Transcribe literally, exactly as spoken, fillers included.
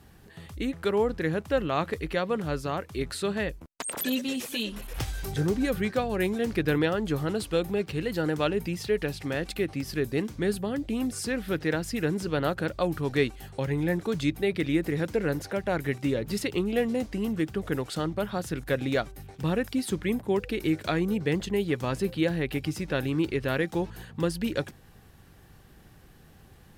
एक करोड़ तिहत्तर लाख इक्यावन हजार एक सौ है। बीबीसी। जनूबी अफ्रीका और इंग्लैंड के दरमियान जोहान्सबर्ग में खेले जाने वाले तीसरे टेस्ट मैच के तीसरे दिन मेजबान टीम सिर्फ तिरासी रन बनाकर आउट हो गई और इंग्लैंड को जीतने के लिए तिहत्तर रन का टारगेट दिया, जिसे इंग्लैंड ने तीन विकेटों के नुकसान पर हासिल कर लिया। भारत की सुप्रीम कोर्ट के एक आईनी बेंच ने ये वाजे किया है कि किसी तालीमी इदारे को मजहबी